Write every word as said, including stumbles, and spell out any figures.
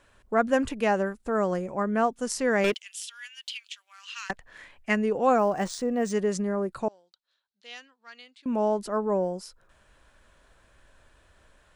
Rub them together thoroughly, or melt the cerate and stir in the tincture while hot, and the oil as soon as it is nearly cold. Then run into molds or rolls.